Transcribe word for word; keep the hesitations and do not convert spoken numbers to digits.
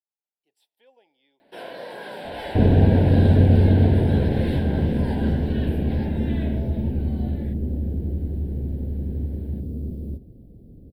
It's filling you.